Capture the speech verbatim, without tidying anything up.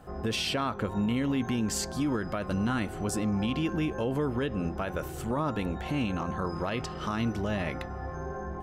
The shock of nearly being skewered by the knife was immediately overridden by the throbbing pain on her right hind leg.